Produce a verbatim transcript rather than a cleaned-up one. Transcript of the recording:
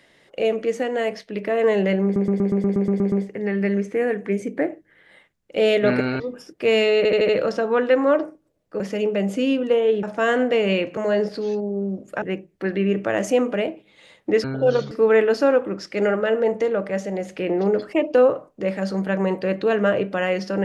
empiezan a explicar en el del, en el del misterio del príncipe, eh, lo que Mm, tenemos que, o sea, Voldemort, como ser invencible y afán de, como en su, de, pues vivir para siempre, descubre lo que mm, descubre los Horcrux, que normalmente lo que hacen es que en un objeto dejas un fragmento de tu alma y para esto